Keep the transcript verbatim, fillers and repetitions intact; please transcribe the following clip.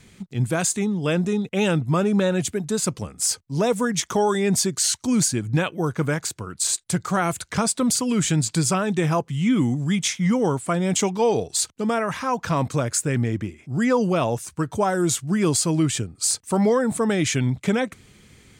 investing, lending, and money management disciplines. Leverage Corient's exclusive network of experts to craft custom solutions designed to help you reach your financial goals, no matter how complex they may be. Real wealth requires real solutions. For more information, connect